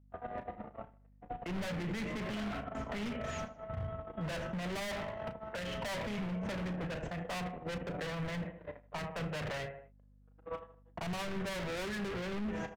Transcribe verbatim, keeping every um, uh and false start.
In the busy city streets, the smell of fresh coffee mixed with the scent of wet pavement after the rain. Among the old ruins